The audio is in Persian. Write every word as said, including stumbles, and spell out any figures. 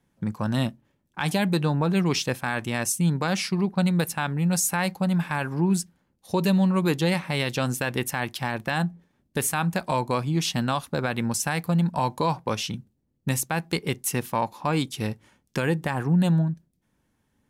میکنه. اگر به دنبال رشد فردی هستیم باید شروع کنیم به تمرین و سعی کنیم هر روز خودمون رو به جای هیجان زده تر کردن به سمت آگاهی و شناخت ببریم و سعی کنیم آگاه باشیم نسبت به اتفاقهایی که داره درونمون